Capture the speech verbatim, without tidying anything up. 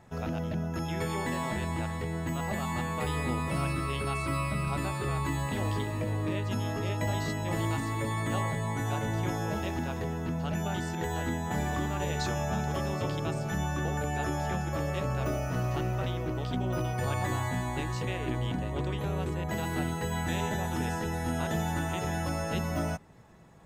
かなり有料でのレンタルまたは販売を行っています。価格は料金のページに掲載しております。なお、楽曲をレンタル販売する際このナレーションは取り除きます。本楽曲のレンタル販売をご希望の方は電子メールにてお問い合わせください。メールアドレス